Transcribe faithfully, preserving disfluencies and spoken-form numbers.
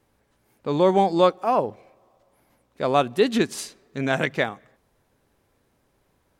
The Lord won't look, oh, got a lot of digits in that account.